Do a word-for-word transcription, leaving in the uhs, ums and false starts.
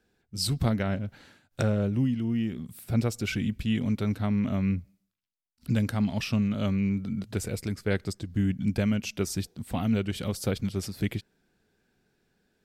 super geil. Äh, Louis Louis, fantastische E P und dann kam ähm, dann kam auch schon ähm, das Erstlingswerk, das Debüt Damage, das sich vor allem dadurch auszeichnet, dass es wirklich